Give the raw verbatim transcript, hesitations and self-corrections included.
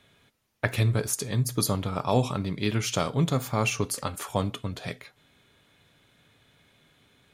Erkennbar ist er insbesondere auch an dem Edelstahl-Unterfahrschutz an Front und Heck.